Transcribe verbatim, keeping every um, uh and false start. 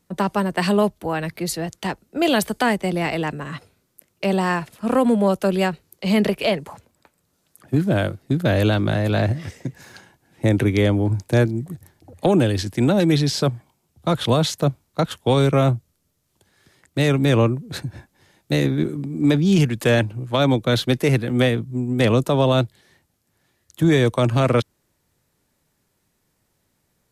On tapana tähän loppuun aina kysyä, että millaista taiteilijaelämää elää romumuotoilija Henrik Enbom? Hyvä, hyvä elämää elää Henrik Enbom. Onnellisesti naimisissa, kaksi lasta, kaksi koiraa. Meillä, meillä on, me, me viihdytään vaimon kanssa, me tehdään, me, meillä on tavallaan työ, joka on harrastus.